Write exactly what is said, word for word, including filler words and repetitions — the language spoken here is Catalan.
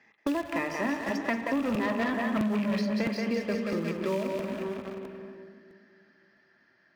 La casa està coronada amb una espècie de frontó